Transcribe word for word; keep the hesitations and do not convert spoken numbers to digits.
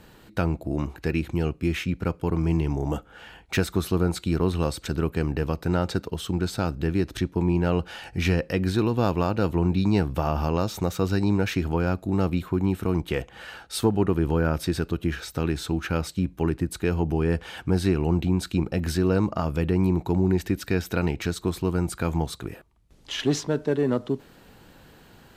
tankům, kterých měl pěší prapor minimum. Československý rozhlas před rokem devatenáct set osmdesát devět připomínal, že exilová vláda v Londýně váhala s nasazením našich vojáků na východní frontě. Svobodovi vojáci se totiž stali součástí politického boje mezi londýnským exilem a vedením komunistické strany Československa v Moskvě. Šli jsme tedy na tu